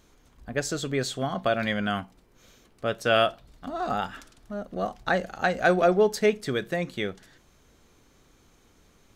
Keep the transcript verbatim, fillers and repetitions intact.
I guess this will be a swamp? I don't even know. But, uh, ah, well, I, I, I will take to it, thank you.